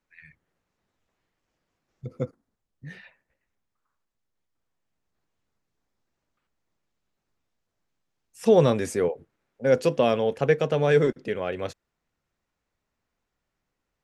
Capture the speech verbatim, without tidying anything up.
そうなんですよ。だからちょっとあの食べ方迷うっていうのはありました。